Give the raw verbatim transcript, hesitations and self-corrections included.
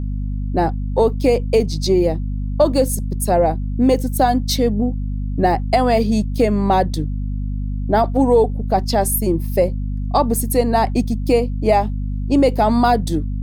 na oke ejije ya. O gosipụtara mmetụta nchegbu na enweghị ike mmadụ na mkpụrụ okwu kachasị mfe. Ọ bụ site na ikike ya ime ka mmadụ